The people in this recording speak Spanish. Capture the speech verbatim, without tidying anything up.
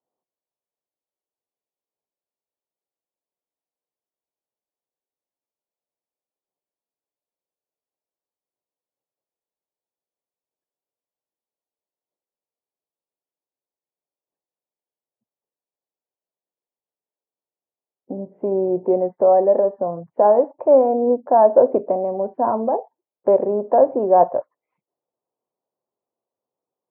Mm, Sí, tienes toda la razón. Sabes que en mi casa sí tenemos ambas, perritas y gatas.